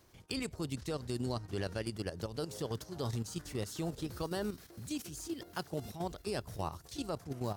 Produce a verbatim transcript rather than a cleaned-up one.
Et les producteurs de noix de la vallée de la Dordogne se retrouvent dans une situation qui est quand même difficile à comprendre et à croire. Qui va pouvoir